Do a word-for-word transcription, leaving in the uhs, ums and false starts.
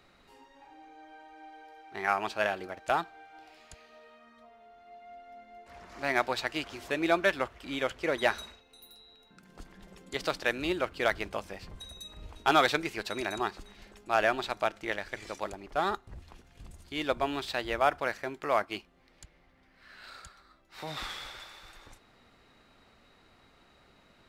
Venga, vamos a dar la libertad. Venga, pues aquí quince mil hombres los, y los quiero ya. Y estos tres mil los quiero aquí entonces. Ah, no, que son dieciocho mil además. Vale, vamos a partir el ejército por la mitad. Y los vamos a llevar, por ejemplo, aquí. Uf.